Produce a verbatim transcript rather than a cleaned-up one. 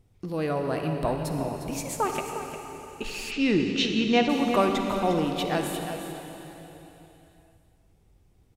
Loyola in Baltimore. This is like a, a huge. You never would go to college as